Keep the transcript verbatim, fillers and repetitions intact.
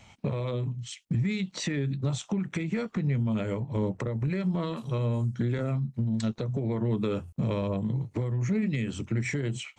Видите, насколько я понимаю, проблема для такого рода вооружений заключается